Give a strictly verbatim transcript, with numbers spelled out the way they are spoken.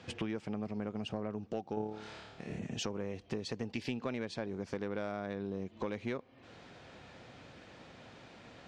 estudio, Fernando Romero, que nos va a hablar un poco eh, sobre este setenta y cinco aniversario que celebra el eh, colegio.